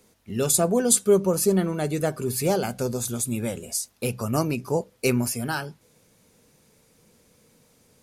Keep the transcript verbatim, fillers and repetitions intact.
Los abuelos proporcionan una ayuda crucial a todos los niveles: económico, emocional.